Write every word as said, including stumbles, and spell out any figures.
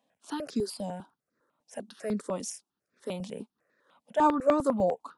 "Thank you, sir," said the faint voice, faintly, "but I would rather walk."